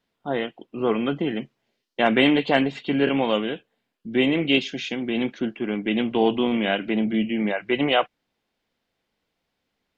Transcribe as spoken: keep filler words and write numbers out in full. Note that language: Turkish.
Hayır, zorunda değilim. Yani benim de kendi fikirlerim olabilir. Benim geçmişim, benim kültürüm, benim doğduğum yer, benim büyüdüğüm yer, benim